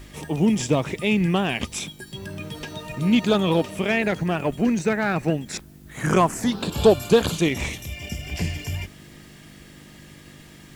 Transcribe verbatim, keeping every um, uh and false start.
Woensdag één maart. Niet langer op vrijdag, maar op woensdagavond. Grafiek top dertig.